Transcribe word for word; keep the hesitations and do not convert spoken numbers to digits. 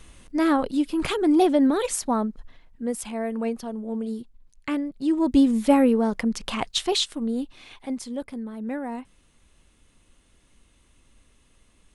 "Now you can come and live in my swamp," Miss Heron went on warmly, "and you will be very welcome to catch fish for me and to look in my mirror."